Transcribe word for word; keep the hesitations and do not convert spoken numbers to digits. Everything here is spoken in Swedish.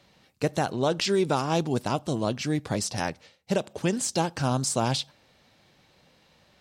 Get that luxury vibe without the luxury price tag. Hit up quince.com slash